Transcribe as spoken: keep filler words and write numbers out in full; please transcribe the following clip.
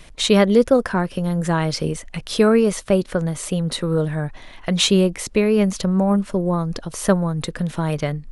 She had little carking anxieties, a curious faithfulness seemed to rule her, and she experienced a mournful want of someone to confide in.